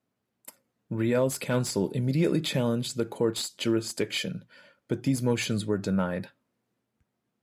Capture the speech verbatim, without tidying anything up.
Riel's counsel immediately challenged the court's jurisdiction, but these motions were denied.